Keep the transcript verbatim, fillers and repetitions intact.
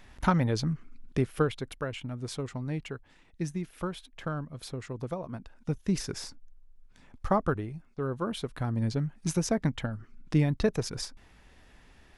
Communism, the first expression of the social nature, is the first term of social development, the thesis. Property, the reverse of communism, is the second term, the antithesis.